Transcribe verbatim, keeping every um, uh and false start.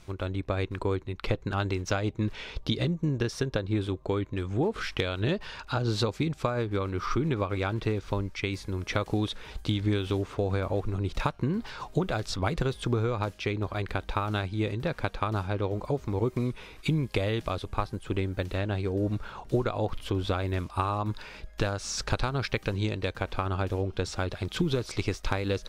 Und dann die beiden goldenen Ketten an den Seiten. Die Enden, das sind dann hier so goldene Wurfsterne. Also es ist auf jeden Fall ja, eine schöne Variante von Jays Nunchakus, die wir so vorher auch noch nicht hatten. Und als weiteres Zubehör hat Jay noch ein Katana hier in der Katana-Halterung auf dem Rücken in Gelb, also passend zu dem Bandana hier oben oder auch zu seinem Arm. Das Katana steckt dann hier in der Katana-Halterung, das halt ein zusätzliches Teil ist,